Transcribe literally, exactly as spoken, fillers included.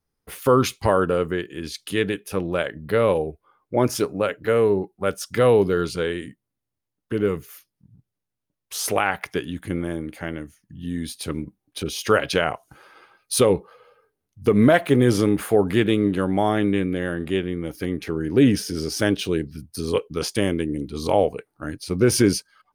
first part of it is get it to let go. Once it let go, lets go, there's a bit of slack that you can then kind of use to, to stretch out. So the mechanism for getting your mind in there and getting the thing to release is essentially the, the standing and dissolving, right? So this is